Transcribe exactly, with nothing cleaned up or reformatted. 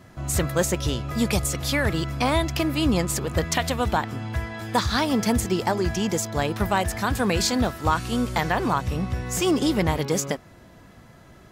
Simplicity, you get security and convenience with the touch of a button. The high-intensity L E D display provides confirmation of locking and unlocking, seen even at a distance.